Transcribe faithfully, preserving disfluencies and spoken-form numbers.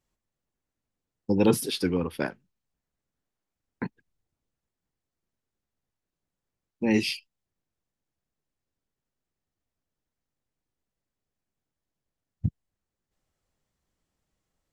ما درستش تجارة فعلا. ماشي.